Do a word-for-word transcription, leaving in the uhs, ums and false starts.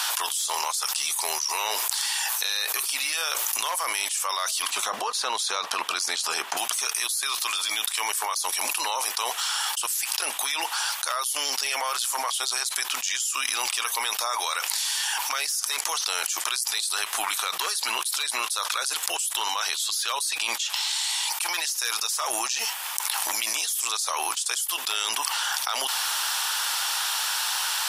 produção nossa aqui com o João, é, eu queria novamente falar aquilo que acabou de ser anunciado pelo presidente da República. Eu sei, doutor Edenilton, que é uma informação que é muito nova, então só fique tranquilo caso não tenha maiores informações a respeito disso e não queira comentar agora. Mas é importante, o presidente da República, há dois minutos, três minutos atrás, ele postou numa rede social o seguinte, que o Ministério da Saúde, o ministro da Saúde, está estudando a mudança